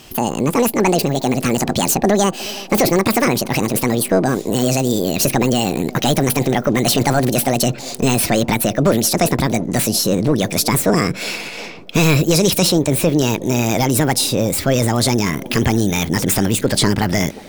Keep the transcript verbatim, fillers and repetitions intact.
Natomiast no, będę już miał wiek emerytalny, to po pierwsze. Po drugie, no cóż, no napracowałem się trochę na tym stanowisku, bo jeżeli wszystko będzie ok, to w następnym roku będę świętował dwudziestolecie swojej pracy jako burmistrz. To jest naprawdę dosyć długi okres czasu, a jeżeli chce się intensywnie realizować swoje założenia kampanijne na tym stanowisku, to trzeba naprawdę